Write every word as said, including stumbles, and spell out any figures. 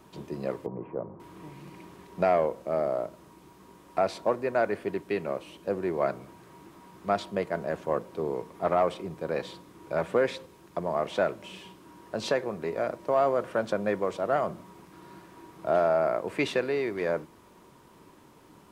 Centennial Commission. Now, uh, as ordinary Filipinos, everyone must make an effort to arouse interest, uh, first among ourselves, and secondly, uh, to our friends and neighbors around. Uh, officially, we are